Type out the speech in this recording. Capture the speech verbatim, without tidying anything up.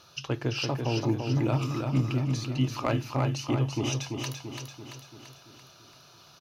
Strecke Schaffhausen-Bülach gilt die Freifahrt jedoch nicht.